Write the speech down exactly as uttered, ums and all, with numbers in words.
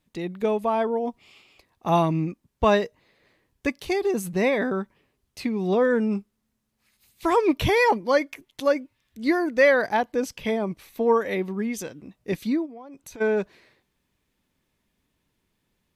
did go viral. Um, but the kid is there to learn from camp. Like, like you're there at this camp for a reason. If you want to